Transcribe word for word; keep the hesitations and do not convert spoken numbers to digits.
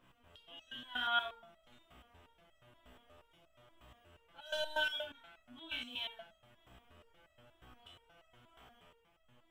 Um, uh, Louisiana.